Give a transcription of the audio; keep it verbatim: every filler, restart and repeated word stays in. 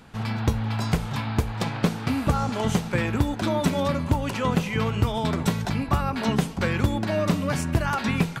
Vamos Perú como orgullo y honor, vamos Perú por nuestra victoria.